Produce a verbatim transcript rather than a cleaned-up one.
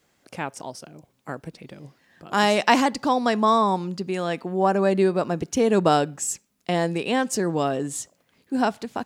Cats also are potato bugs. I, I had to call my mom to be like, what do I do about my potato bugs? And the answer was, you have to fucking